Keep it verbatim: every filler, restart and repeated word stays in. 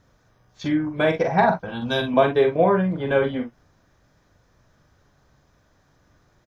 to make it happen. And then Monday morning, you know, you